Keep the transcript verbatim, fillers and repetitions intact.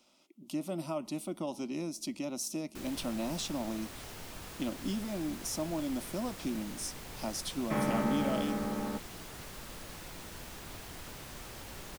given how difficult it is to get a stick internationally, you know, even someone in the Philippines has two of them, you know.